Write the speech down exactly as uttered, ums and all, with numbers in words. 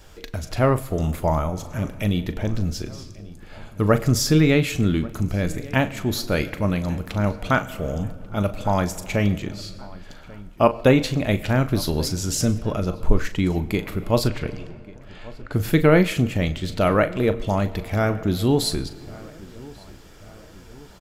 as Terraform files and any dependencies. The reconciliation loop compares the actual state running on the cloud platform and applies the changes. Updating a cloud resource is as simple as a push to your Git repository. Configuration changes directly applied to cloud resources